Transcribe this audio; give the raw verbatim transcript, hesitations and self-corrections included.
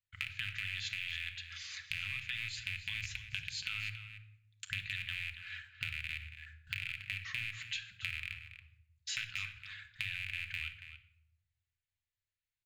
filtering is needed. There are things that once that is done, you can do uh, uh, improved uh, setup and do it